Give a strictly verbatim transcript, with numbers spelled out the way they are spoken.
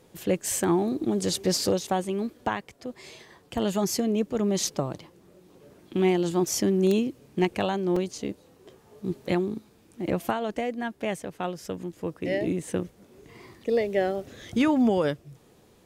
Reflexão, onde as pessoas fazem um pacto que elas vão se unir por uma história. Elas vão se unir naquela noite. É um, eu falo até na peça, eu falo sobre um pouco é? isso. Que legal. E o humor?